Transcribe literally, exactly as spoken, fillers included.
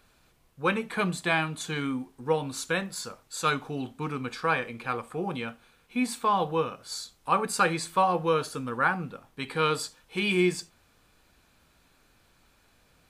When it comes down to Ron Spencer, so-called Buddha Maitreya in California, he's far worse. I would say he's far worse than Miranda, because he is